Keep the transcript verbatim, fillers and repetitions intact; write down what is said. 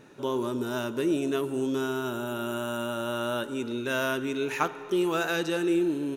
وما بينهما إلا بالحق وأجل